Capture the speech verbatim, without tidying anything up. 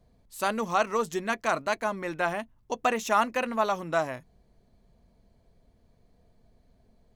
ਸਾਨੂੰ ਹਰ ਰੋਜ਼ ਜਿੰਨਾ ਘਰ ਦਾ ਕੰਮ ਮਿਲਦਾ ਹੈ, ਉਹ ਪਰੇਸ਼ਾਨ ਕਰਨ ਵਾਲਾ ਹੁੰਦਾ ਹੈ।